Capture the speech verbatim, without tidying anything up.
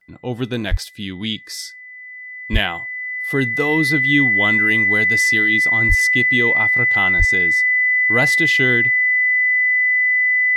over the next few weeks. Now, for those of you wondering where the series on Scipio Africanus is, rest assured,